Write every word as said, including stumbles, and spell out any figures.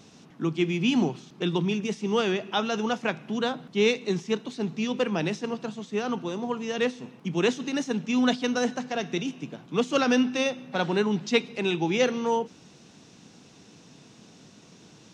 Lo que vivimos el dos mil diecinueve habla de una fractura que en cierto sentido permanece en nuestra sociedad, no podemos olvidar eso. Y por eso tiene sentido una agenda de estas características. No es solamente para poner un check en el gobierno,